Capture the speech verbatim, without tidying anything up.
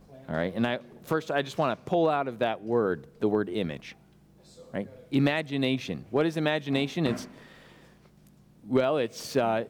All right, and I first I just want to pull out of that word the word image. Right? Imagination. What is imagination? It's well, it's uh,